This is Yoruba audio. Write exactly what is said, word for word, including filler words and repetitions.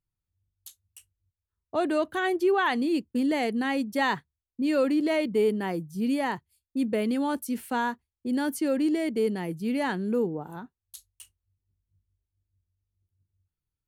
Odò Kainji wà ní ìpínlẹ̀ Niger ní orílẹ̀-èdè Nàìjíríà. Ibẹ̀ ni wọ́n ti fa iná tí orílẹ̀-èdè Nàìjíríà ń lò wá.